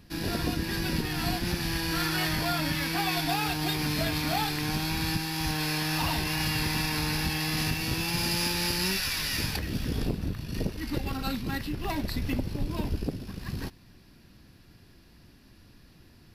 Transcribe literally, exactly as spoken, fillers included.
Magic logs, it didn't fall off.